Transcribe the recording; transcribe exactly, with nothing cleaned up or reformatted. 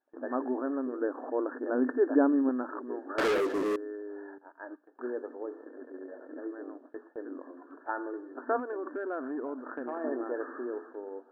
מה גורם לנו לאכול אכילה רגשית, גם אם אנחנו... עכשיו אני רוצה להביא עוד חלק.